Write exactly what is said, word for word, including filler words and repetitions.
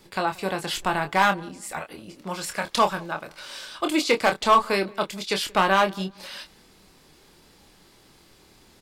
kalafiora ze szparagami, z, może z karczochem nawet. Oczywiście karczochy, oczywiście szparagi.